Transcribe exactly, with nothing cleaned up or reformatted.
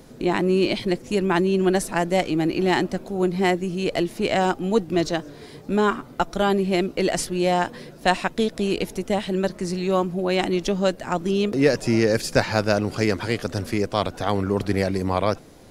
يعني إحنا كثير معنيين ونسعى دائما إلى أن تكون هذه الفئة مدمجة مع أقرانهم الأسوياء، فحقيقي افتتاح المركز اليوم هو يعني جهد عظيم. يأتي افتتاح هذا المخيم حقيقة في إطار التعاون الأردني الإمارات.